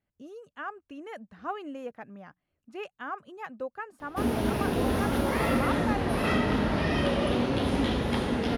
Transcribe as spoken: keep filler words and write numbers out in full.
ᱤᱧ ᱟᱢ ᱛᱤᱱᱟᱹᱜ ᱫᱷᱟᱣ ᱤᱧ ᱞᱟᱹᱭ ᱟᱠᱟᱫ ᱢᱮᱭᱟ ᱡᱮ ᱟᱢ ᱤᱧᱟᱜ ᱫᱳᱠᱟᱱ ᱥᱟᱢᱟᱝ ᱨᱮ ᱟᱢᱟᱜ ᱫᱳᱠᱟᱱ ᱵᱟᱢ ᱫᱟᱲᱮᱭᱟᱜᱼᱟ ?